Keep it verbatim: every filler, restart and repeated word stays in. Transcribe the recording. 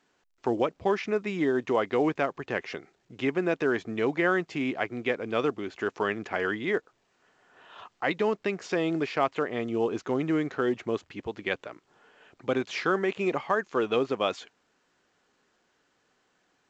For what portion of the year do I go without protection, given that there is no guarantee I can get another booster for an entire year? I don't think saying the shots are annual is going to encourage most people to get them, but it's sure making it hard for those of us